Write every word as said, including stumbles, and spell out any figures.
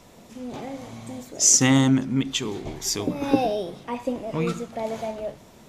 Sam Mitchell, silver. Hey, I think that well, these are better than your